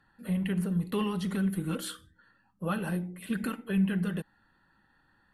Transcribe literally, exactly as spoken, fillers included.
painted the mythological figures, while Hilker painted the